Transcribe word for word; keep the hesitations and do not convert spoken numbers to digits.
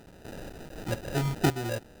La qualité de la